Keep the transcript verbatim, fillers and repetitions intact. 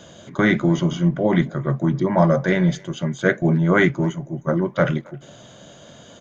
õigeusu sümboolikaga, kuid jumalateenistus on segu nii õigeusu kui ka luterliku